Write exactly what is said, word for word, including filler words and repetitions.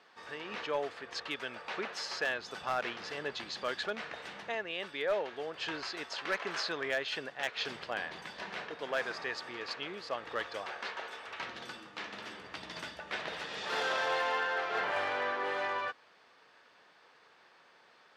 Joel Fitzgibbon quits, says the party's energy spokesman, and the N B L launches its Reconciliation Action Plan. With the latest S B S News, I'm Greg Dyett.